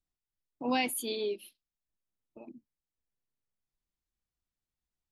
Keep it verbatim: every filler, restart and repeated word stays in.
Ouais, c'est...